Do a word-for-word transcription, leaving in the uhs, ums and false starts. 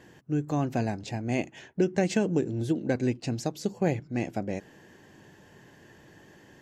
Nuôi con và làm cha mẹ được tài trợ bởi ứng dụng đặt lịch chăm sóc sức khỏe mẹ và bé.